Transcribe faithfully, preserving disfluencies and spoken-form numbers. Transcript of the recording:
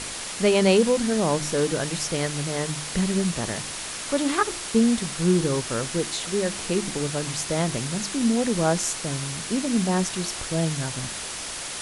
They enabled her also to understand the man better and better, for to have a thing to brood over which we are capable of understanding must be more to us than even the master's playing of it.